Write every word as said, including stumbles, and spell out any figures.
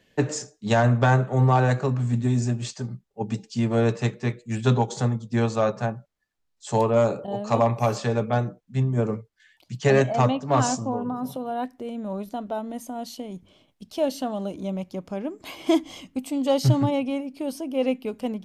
Evet, yani ben onunla alakalı bir video izlemiştim. O bitkiyi böyle tek tek yüzde doksanı gidiyor zaten. Sonra o kalan Evet. parçayla ben bilmiyorum. Bir Hani kere emek tattım aslında performans onu. olarak değmiyor. O yüzden ben mesela şey iki aşamalı yemek yaparım. Üçüncü aşamaya gerekiyorsa gerek yok. Hani